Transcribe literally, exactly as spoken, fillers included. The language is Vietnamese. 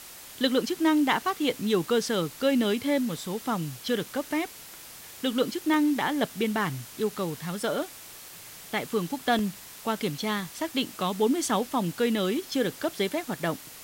Lực lượng chức năng đã phát hiện nhiều cơ sở cơi nới thêm một số phòng chưa được cấp phép. Lực lượng chức năng đã lập biên bản yêu cầu tháo dỡ. Tại phường Phúc Tân, qua kiểm tra xác định có bốn mươi sáu phòng cơi nới chưa được cấp giấy phép hoạt động.